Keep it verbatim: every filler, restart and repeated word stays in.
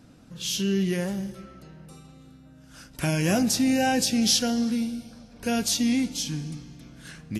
誓言，它扬起爱情胜利的旗帜，你